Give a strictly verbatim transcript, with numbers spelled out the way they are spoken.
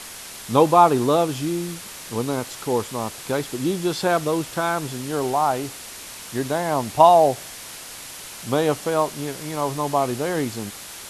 nobody loves you, well, that's of course not the case, but you just have those times in your life, you're down. Paul may have felt, you know, with nobody there, he's in